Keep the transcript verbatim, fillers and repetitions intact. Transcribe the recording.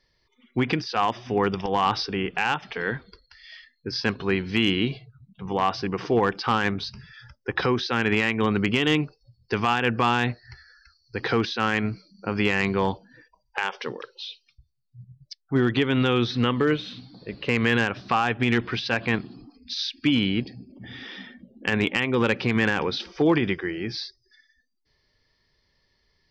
we can solve for the velocity after is simply v, the velocity before, times the cosine of the angle in the beginning divided by the cosine of the angle afterwards. We were given those numbers. It came in at a five meter per second speed, and the angle that it came in at was forty degrees.